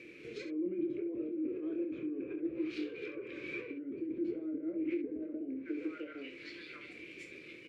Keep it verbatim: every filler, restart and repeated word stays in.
We're going to take this hide out.